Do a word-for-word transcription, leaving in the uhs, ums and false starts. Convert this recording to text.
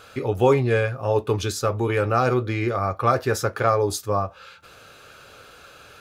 o vojne a o tom, že sa búria národy a klátia sa kráľovstva.